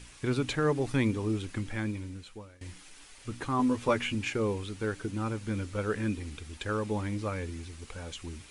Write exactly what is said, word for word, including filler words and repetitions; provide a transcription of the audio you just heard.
It is a terrible thing to lose a companion in this way, but calm reflection shows that there could not have been a better ending to the terrible anxieties of the past week.